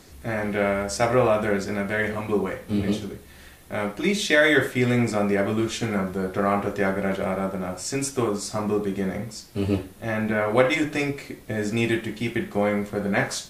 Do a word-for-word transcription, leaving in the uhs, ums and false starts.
and uh, several others in a very humble way mm-hmm. initially. Uh, please share your feelings on the evolution of the Toronto Tyagaraja Aradhana since those humble beginnings. Mm-hmm. And uh, what do you think is needed to keep it going for the next